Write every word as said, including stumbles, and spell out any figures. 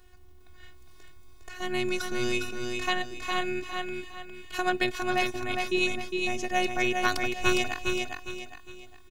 ถ้าในไม่เคยท่านท่านท่านถ้ามันเป็นครั้งแรกของในที่ที่จะได้ไปต่างประเทศ